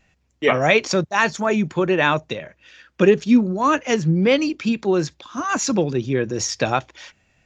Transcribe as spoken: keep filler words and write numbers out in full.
Yeah. All right. So that's why you put it out there. But if you want as many people as possible to hear this stuff,